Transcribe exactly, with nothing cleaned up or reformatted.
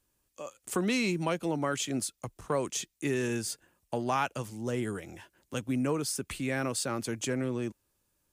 uh, for me, Michael Omartian's approach is a lot of layering. Like we notice the piano sounds are generally